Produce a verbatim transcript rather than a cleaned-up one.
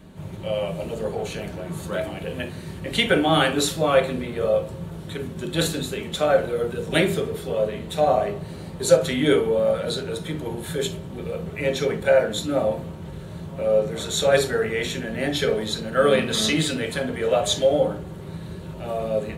uh, another whole shank length right. behind it. And, and keep in mind, this fly can be, uh, could, the distance that you tie, or the length of the fly that you tie is up to you. Uh, as, as people who fished with uh, anchovy patterns know, uh, there's a size variation in anchovies, and early in the season they tend to be a lot smaller. Uh, the,